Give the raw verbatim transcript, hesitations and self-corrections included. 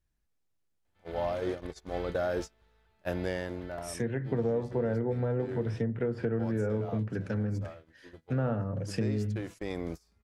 Hawaii on the smaller days. And then, um, Ser recordado por algo malo por siempre o ser olvidado completamente. No, sí. These two fins